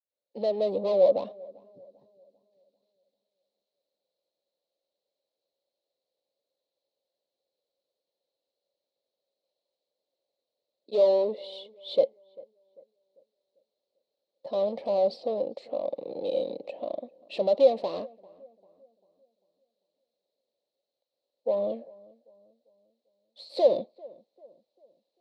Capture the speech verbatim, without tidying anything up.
那那你问我吧。有选唐朝、宋朝、明朝什么变法？王宋。